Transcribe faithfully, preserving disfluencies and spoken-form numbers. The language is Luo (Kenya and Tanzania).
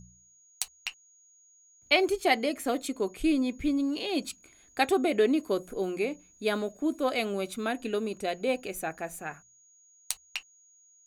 En tich adek saa ochiko okinyi, piny ng'ich, kata obedo ni koth onge, yamo kutho e ng'wech mar kilomita adek e saa ka saa.